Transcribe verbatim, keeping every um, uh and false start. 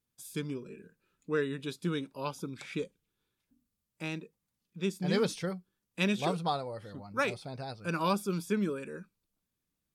simulator where you're just doing awesome shit. And this and new, it was true. And it's Loves true. Modern Warfare one. Right. That was fantastic. An awesome simulator.